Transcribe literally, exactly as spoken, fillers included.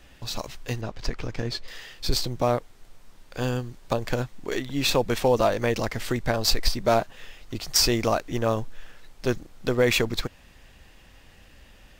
sort of in that particular case, system bar, um, banker. You saw before that it made like a three pound sixty bet. You can see, like, you know, the the ratio between